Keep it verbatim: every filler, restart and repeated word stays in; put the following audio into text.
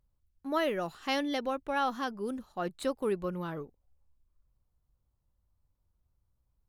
মই ৰসায়ন লেবৰ পৰা অহা গোন্ধ সহ্য কৰিব নোৱাৰোঁ।